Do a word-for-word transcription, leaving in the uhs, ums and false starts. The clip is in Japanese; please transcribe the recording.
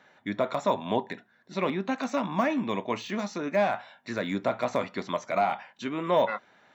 豊かさを持ってる。その豊かさマインドのこの周波数が、実は豊かさを引き寄せますから、自分の